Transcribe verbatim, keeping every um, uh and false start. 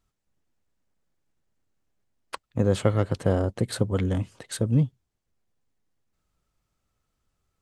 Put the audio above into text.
ايه ده، شكلك هت- هتكسب ولا ايه؟ تكسبني.